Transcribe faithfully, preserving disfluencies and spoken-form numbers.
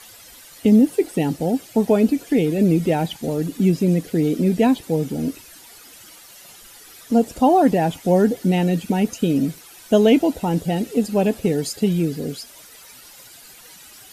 In this example, we're going to create a new dashboard using the Create New Dashboard link. Let's call our dashboard Manage My Team. The label content is what appears to users.